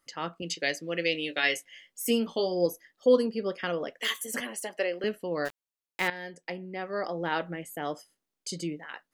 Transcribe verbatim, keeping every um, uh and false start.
talking to you guys, motivating you guys, seeing holes, holding people accountable. Like, that's this kind of stuff that I live for. And I never allowed myself to do that.